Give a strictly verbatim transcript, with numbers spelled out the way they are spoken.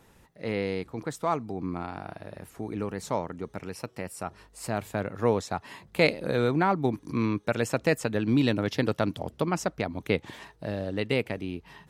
E con questo album eh, fu il loro esordio, per l'esattezza Surfer Rosa, che è eh, un album mh, per l'esattezza del millenovecentottantotto, ma sappiamo che eh, le decadi